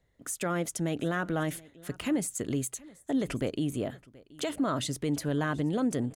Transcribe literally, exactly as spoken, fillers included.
strives to make lab life, for chemists at least, a little bit easier. Jeff Marsh has been to a lab in London